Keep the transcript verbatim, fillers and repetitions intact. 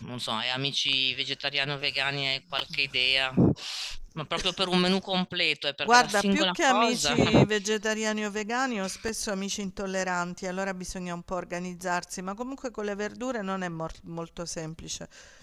non so, hai amici vegetariano-vegani, hai qualche idea? Ma proprio per un menù completo e per cada Guarda, più singola che cosa? amici vegetariani o vegani, ho spesso amici intolleranti, allora bisogna un po' organizzarsi, ma comunque con le verdure non è mor- molto semplice.